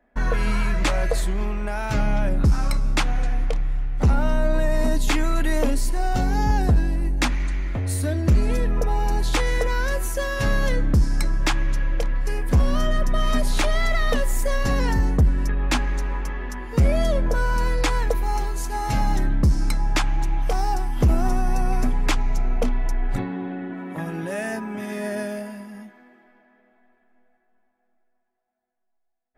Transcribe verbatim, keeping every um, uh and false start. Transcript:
Tonight, I'll let you decide. So leave my shit outside. Leave all of my shit outside. Leave my life outside. Oh, oh. Oh, let me in.